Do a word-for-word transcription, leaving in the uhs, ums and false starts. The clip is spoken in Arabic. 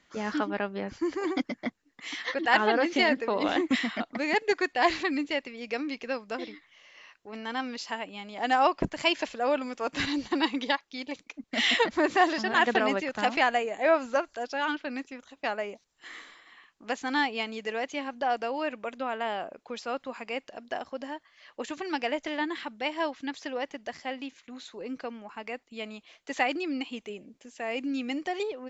يا خبر ابيض. كنت عارفه على ان انت راسي من فوق. هتبقي بجد كنت عارفه ان انت هتبقي جنبي كده في ظهري، وان انا مش ه... يعني انا اه كنت خايفه في الاول ومتوتره ان انا اجي احكي لك بس علشان انا عارفه ان انت اضربك، فاهمة؟ بتخافي عليا. ايوه بالظبط، عشان عارفه ان انت بتخافي عليا. بس انا يعني دلوقتي هبدا ادور برضو على كورسات وحاجات ابدا اخدها، واشوف المجالات اللي انا حباها، وفي نفس الوقت تدخل لي فلوس وانكم وحاجات يعني تساعدني من ناحيتين، تساعدني منتلي